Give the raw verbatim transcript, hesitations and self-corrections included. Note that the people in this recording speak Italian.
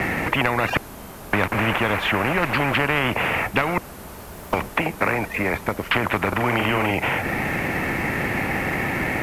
fino a una serie di dichiarazioni. Io aggiungerei da un Renzi è stato scelto da due milioni